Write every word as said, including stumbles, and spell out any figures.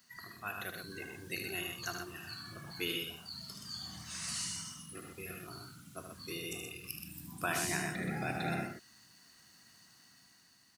apa ada bintik-bintiknya hitamnya, lebih lebih apa lebih banyak daripada